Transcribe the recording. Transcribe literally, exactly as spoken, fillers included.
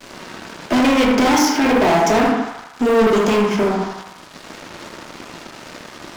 And if it does for the better, you will be thankful.